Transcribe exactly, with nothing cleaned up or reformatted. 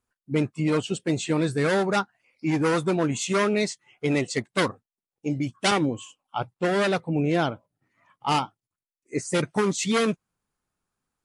veintidós suspensiones de obra y dos demoliciones en el sector. Invitamos a toda la comunidad a ser consciente